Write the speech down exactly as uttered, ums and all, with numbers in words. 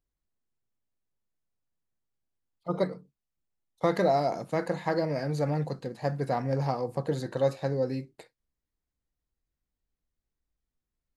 فاكر فاكر فاكر حاجة من أيام زمان كنت بتحب تعملها، أو فاكر ذكريات حلوة ليك؟